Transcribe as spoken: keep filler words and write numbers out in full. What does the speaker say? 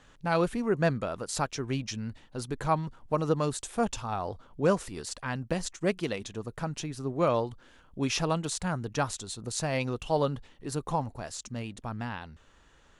Now, if we remember that such a region has become one of the most fertile, wealthiest, and best regulated of the countries of the world, we shall understand the justice of the saying that Holland is a conquest made by man.